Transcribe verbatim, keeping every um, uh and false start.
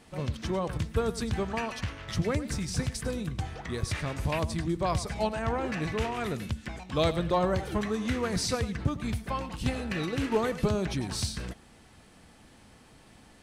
twelfth and thirteenth of March twenty sixteen. Yes, come party with us on our own little island. Live and direct from the U S A, Boogie Funk King Leroy Burgess.